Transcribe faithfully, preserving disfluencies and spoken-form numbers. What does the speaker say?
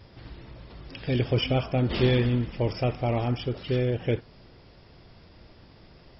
خیلی خوشوقتم که این فرصت فراهم شد که خدمت